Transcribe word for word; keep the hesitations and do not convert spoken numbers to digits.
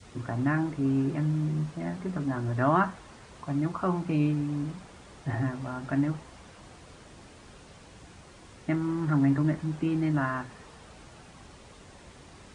đủ khả năng thì em sẽ tiếp tục làm ở đó, còn nếu không thì à, và còn nếu em học ngành công nghệ thông tin nên là